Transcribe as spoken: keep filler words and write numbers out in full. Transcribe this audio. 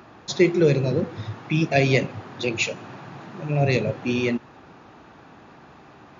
സ്റ്റേറ്റിൽ വരുന്നത് P I N junction, നമ്മളറിയാലോ P N